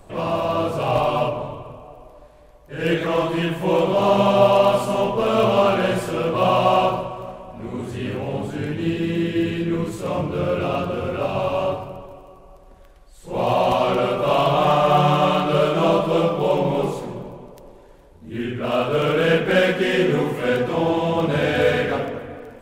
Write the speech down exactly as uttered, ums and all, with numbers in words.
Et quand il faudra sans peur aller se battre, nous irons unis, nous sommes de là, de là. Sois le parrain de notre promotion, du plat de l'épée qui nous fait ton égal.